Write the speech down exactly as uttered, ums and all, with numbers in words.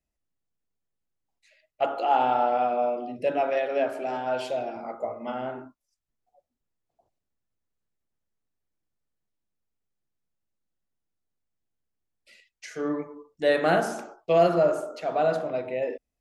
A, a Linterna Verde, a Flash, a Aquaman. True. Y además, todas las chavalas con las que